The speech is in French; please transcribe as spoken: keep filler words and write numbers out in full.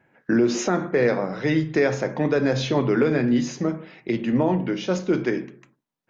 Le Saint-Père réitère sa condamnation de l'onanisme et du manque de chasteté.